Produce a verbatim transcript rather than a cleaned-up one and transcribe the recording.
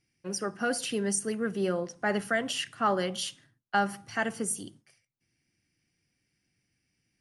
were posthumously revealed by the French College of Pataphysique.